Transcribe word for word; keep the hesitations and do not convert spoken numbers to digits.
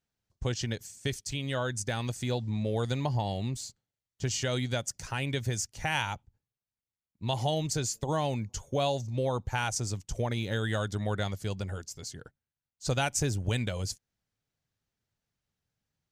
pushing it fifteen yards down the field more than Mahomes to show you that's kind of his cap. Mahomes has thrown twelve more passes of twenty air yards or more down the field than Hurts this year. So that's his window. Is